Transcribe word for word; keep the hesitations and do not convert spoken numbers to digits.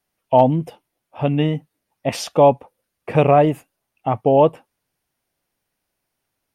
Ond, hynny, esgob, cyrraedd, a bod.